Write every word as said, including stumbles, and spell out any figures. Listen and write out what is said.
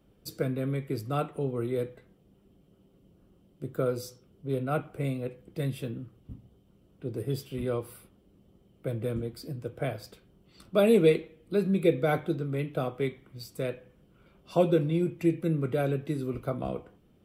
This pandemic is not over yet because we are not paying attention to the history of pandemics in the past. But anyway, let me get back to the main topic, is that how the new treatment modalities will come out.